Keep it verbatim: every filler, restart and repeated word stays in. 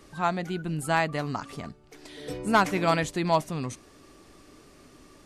Muhamed ibn Zajed el Nahjan. Znate ga, onaj što ima osnovnu školu